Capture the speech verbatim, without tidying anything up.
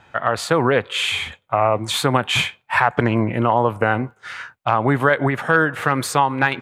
are so rich. Um, there's so much happening in all of them. Uh, we've read, we've heard from Psalm nineteen.